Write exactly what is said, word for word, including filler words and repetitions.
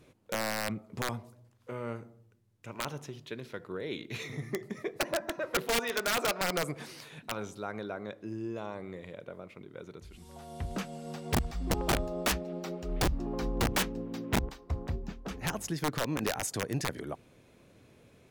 Ähm, boah, äh, das war tatsächlich Jennifer Grey. Bevor sie ihre Nase hat machen lassen. Aber das ist lange, lange, lange her. Da waren schon diverse dazwischen. Herzlich willkommen in der Astor Interview Lounge.